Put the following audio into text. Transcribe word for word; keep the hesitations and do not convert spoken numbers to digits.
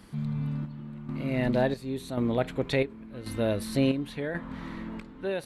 And I just used some electrical tape as the seams here. This